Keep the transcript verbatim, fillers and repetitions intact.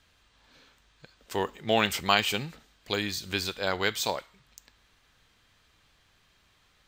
For more information, please visit our website.